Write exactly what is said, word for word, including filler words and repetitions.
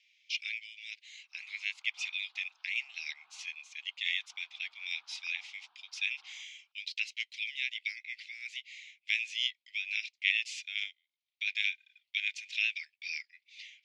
angehoben hat. Andererseits gibt es ja auch noch den Einlagenzins, der liegt ja jetzt bei drei Komma fünfundzwanzig Prozent und das bekommen ja die Banken quasi, wenn sie über Nacht Geld äh, bei der, bei der Zentralbank parken.